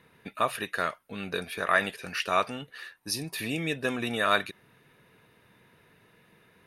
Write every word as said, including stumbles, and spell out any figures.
In Afrika und den Vereinigten Staaten sind wie mit dem Lineal